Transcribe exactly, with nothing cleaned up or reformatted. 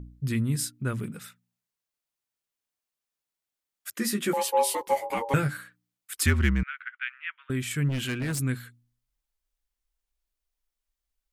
Денис Давыдов. В тысяча восьмисотых годах, в те времена, когда не было еще ни железных,